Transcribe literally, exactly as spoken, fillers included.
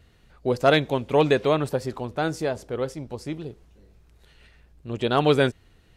o estar en control de todas nuestras circunstancias, pero es imposible. Nos llenamos de